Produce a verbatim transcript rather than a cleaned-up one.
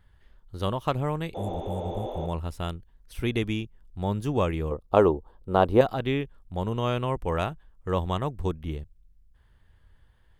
জনসাধাৰণে এই ভোটৰ বাবে কমল হাছান, শ্ৰীদেৱী, মঞ্জু ৱাৰিয়ৰ আৰু নাধিয়া আদিৰ মনোনয়নৰ পৰা ৰহমানক ভোট দিয়ে।